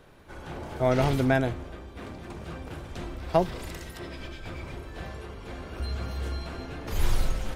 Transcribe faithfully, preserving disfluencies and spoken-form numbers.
Oh, I don't have the mana. Help.